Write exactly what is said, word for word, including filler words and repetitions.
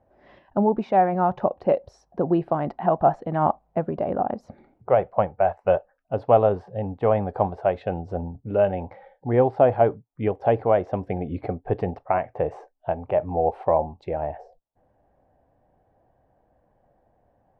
And we'll be sharing our top tips that we find help us in our everyday lives. Great point, Beth, that as well as enjoying the conversations and learning, we also hope you'll take away something that you can put into practice and get more from G I S.